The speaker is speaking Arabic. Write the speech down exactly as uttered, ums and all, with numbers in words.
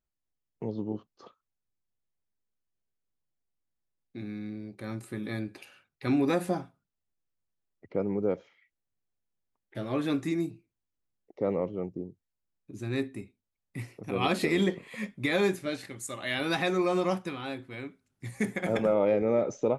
مظبوط. مم، كان في الانتر، كان مدافع. كان مدافع. كان ارجنتيني. كان أرجنتيني. زانيتي. معرفش زانيتي يا ايه اللي باشا. جامد فشخ بصراحه، يعني انا حلو ان انا رحت معاك، فاهم. أنا يعني أنا الصراحة